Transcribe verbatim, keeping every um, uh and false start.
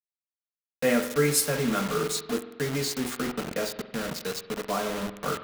They have three steady members with previously frequent guest appearances for the violin part.